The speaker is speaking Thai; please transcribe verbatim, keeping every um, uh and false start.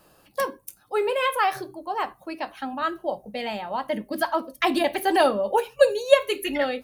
แต่อุ๊ยไม่แน่ใจคือกูก็แบบคุยกับทางบ้านผัวกูไปแล้วอะแต่เดี๋ยวกูจะเอาไอเดียไปเสนออุ๊ยมึงนี่เยี่ยมจริงๆเลย